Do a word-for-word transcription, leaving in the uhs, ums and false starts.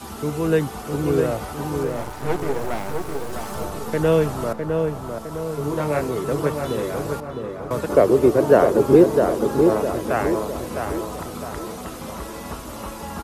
Trung Vô Linh, cũng như là đối tượng là cái nơi mà cái nơi mà cái nơi cũng đang ăn nghỉ đóng vịt để để cho tất cả quý vị khán giả được biết giả được biết giải